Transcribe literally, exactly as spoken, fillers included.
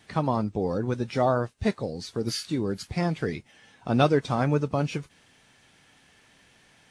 come on board with a jar of pickles for the steward's pantry, another time with a bunch of